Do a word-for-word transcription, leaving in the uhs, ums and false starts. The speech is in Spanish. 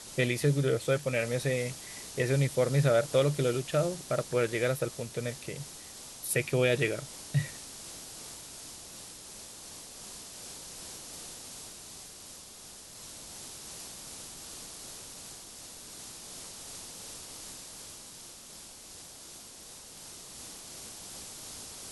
feliz y orgulloso de ponerme ese, ese uniforme y saber todo lo que lo he luchado para poder llegar hasta el punto en el que sé que voy a llegar.